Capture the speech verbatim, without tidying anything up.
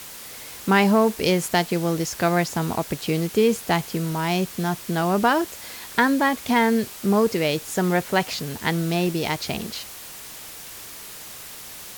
My hope is that you will discover some opportunities that you might not know about and that can motivate some reflection and maybe a change.